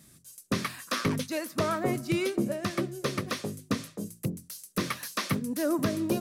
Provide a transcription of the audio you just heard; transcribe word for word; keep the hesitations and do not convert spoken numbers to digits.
I just wanted you. And when you